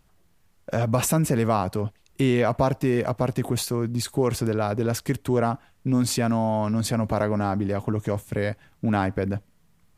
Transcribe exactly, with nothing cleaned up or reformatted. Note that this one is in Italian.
è abbastanza elevato. E a parte, a parte questo discorso della, della scrittura, non siano, non siano paragonabili a quello che offre un iPad.